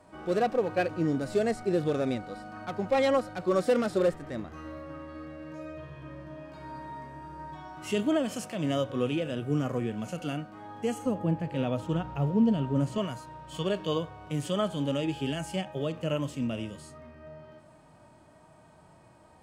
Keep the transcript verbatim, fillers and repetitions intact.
podrá provocar inundaciones y desbordamientos. Acompáñanos a conocer más sobre este tema. Si alguna vez has caminado por la orilla de algún arroyo en Mazatlán, te has dado cuenta que la basura abunda en algunas zonas, sobre todo en zonas donde no hay vigilancia o hay terrenos invadidos.